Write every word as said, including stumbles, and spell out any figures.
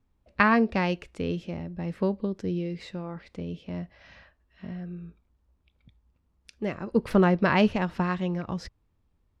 aankijk tegen bijvoorbeeld de jeugdzorg, tegen um, nou ja, ook vanuit mijn eigen ervaringen als